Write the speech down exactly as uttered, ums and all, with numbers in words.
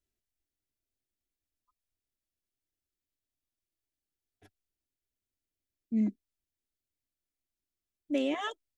Ừ. Bé